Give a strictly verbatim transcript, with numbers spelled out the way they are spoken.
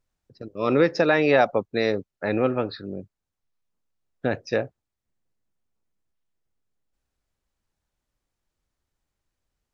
अच्छा, नॉनवेज चलाएंगे आप अपने एनुअल फंक्शन में? अच्छा।